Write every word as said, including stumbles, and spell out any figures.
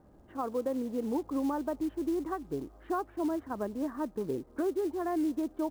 সর্বদা নিজের মুখ রুমাল বা টিস্যু দিয়ে ঢাকবেন। সব সময় সাবান দিয়ে হাত ধোবেন। প্রয়োজন ছাড়া নিজের চোখ